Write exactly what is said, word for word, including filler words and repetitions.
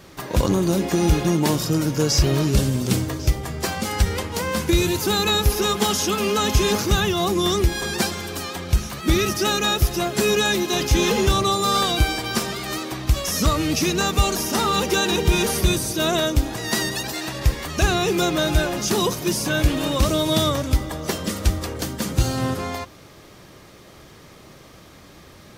Onu da gördüm ahırda sayende. Bir tərəfdə başımdaki xəyalın, bir tərəfdə ürəkdəki yaralar. Sanki nə varsa gəlib üst-üstən, dəymə mənə çox pisən bu aralar.